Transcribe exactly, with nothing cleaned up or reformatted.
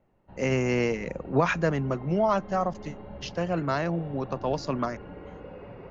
آه، واحدة من مجموعة تعرف تشتغل معاهم وتتواصل معاهم.